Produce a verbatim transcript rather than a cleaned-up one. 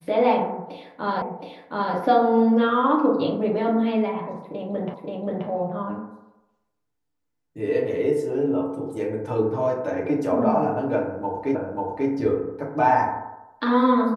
sẽ làm uh, uh, sân nó thuộc dạng premium hay là thuộc dạng bình dạng bình thường thôi? Thì em nghĩ sẽ là thuộc dạng bình thường thôi, tại cái chỗ đó là nó gần một cái một cái trường cấp ba. À,